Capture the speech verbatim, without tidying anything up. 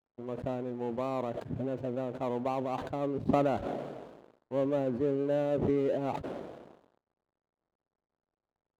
المكان المبارك نتذاكر بعض أحكام الصلاة، وما زلنا في أحكام